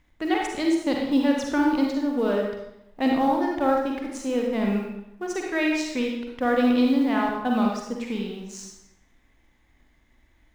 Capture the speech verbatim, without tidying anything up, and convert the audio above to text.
The next instant he had sprung into the wood, and all that Dorothy could see of him was a gray streak darting in and out amongst the trees.